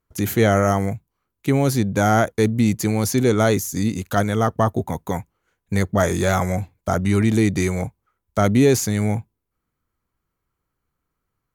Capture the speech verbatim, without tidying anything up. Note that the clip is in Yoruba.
ti fẹ́ ara wọn kí wọ́n sì dá ẹbí tiwọn sílẹ̀ láìsí ìkánilápákò kankan nípa ẹ̀yà wọn tàbí orílẹ̀-èdè wọn tàbí ẹ̀sìn wọn.